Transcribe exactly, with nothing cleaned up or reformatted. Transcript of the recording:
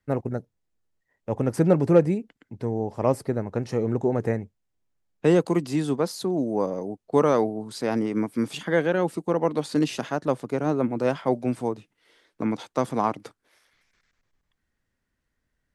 احنا لو كنا لو كنا كسبنا البطوله دي، انتوا خلاص كده ما كانش هيقوم لكم قومه تاني. هي كرة زيزو بس و... والكرة و... يعني ما ما فيش حاجة غيرها. وفي كرة برضه حسين الشحات لو فاكرها، لما ضيعها والجون فاضي، لما تحطها في العارضة.